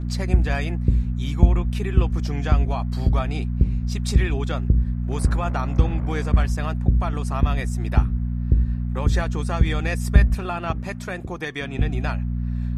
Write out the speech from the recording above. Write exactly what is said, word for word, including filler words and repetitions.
책임자인 이고르 키릴로프 중장과 부관이 십칠일 오전 모스크바 남동부에서 발생한 폭발로 사망했습니다. 러시아 조사위원회 스베틀라나 페트렌코 대변인은 이날